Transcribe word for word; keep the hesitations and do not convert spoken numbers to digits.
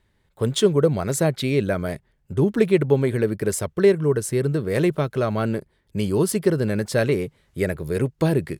கொஞ்சம் கூட மனசாட்சியே இல்லாம டூப்ளிகேட் பொம்மைகள விக்கிற சப்ளையர்களோட சேர்ந்து வேலை பாக்கலாமான்னு நீ யோசிக்கிறத நெனச்சாலே எனக்கு வெறுப்பா இருக்கு.